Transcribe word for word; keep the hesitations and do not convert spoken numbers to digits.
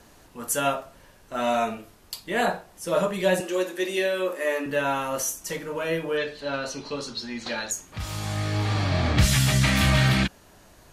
What's up? Um, yeah, so I hope you guys enjoyed the video, and uh, let's take it away with uh, some close-ups of these guys.